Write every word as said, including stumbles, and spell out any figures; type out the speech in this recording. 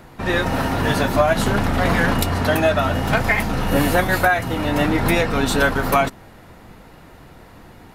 There's a flasher right here. Just turn that on. Okay. Anytime you're backing and in your vehicle, you should have your flash.